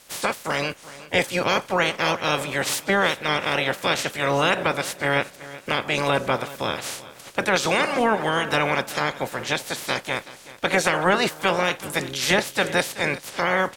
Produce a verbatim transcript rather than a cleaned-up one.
suffering. If you operate out of your spirit, not out of your flesh. If you're led by the Spirit, not being led by the flesh. But there's one more word that I want to tackle for just a second, because I really feel like the gist of this entire